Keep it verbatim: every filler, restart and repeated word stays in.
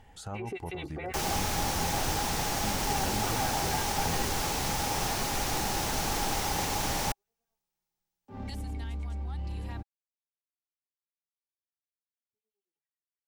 Usado sí, sí, por sí, los pero...